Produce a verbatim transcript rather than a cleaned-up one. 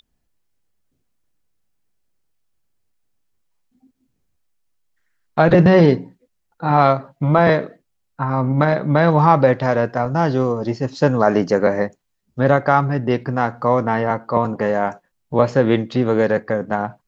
अरे नहीं। आ, मैं हाँ मैं मैं वहाँ बैठा रहता हूँ ना, जो रिसेप्शन वाली जगह है। मेरा काम है देखना कौन आया कौन गया, वह सब एंट्री वगैरह करना।